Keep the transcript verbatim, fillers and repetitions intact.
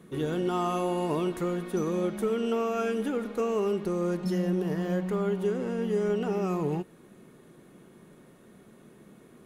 Yuna Torju Truno Jurton to Jeme Torju Yuna